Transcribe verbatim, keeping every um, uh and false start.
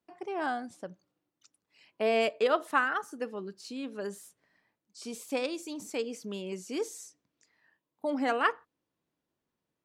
criança. É, eu faço devolutivas de seis em seis meses, com relatório